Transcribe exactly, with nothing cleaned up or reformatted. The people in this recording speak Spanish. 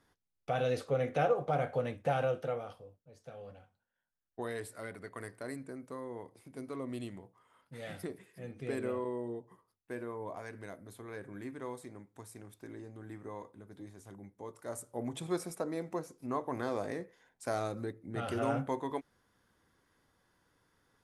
¿Para desconectar o para conectar al trabajo a esta hora? Pues, a ver, de conectar intento, intento lo mínimo. Ya, entiendo. Pero, pero, a ver, mira, me suelo leer un libro, si no, pues si no estoy leyendo un libro, lo que tú dices, algún podcast, o muchas veces también, pues no hago nada, ¿eh? O sea, me, me quedo un Ajá. poco como